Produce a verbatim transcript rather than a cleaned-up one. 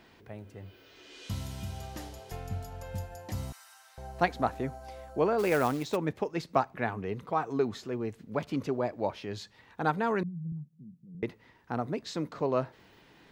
painting. Thanks, Matthew. Well, earlier on you saw me put this background in quite loosely with wet into wet washers, and I've now removed and I've mixed some colour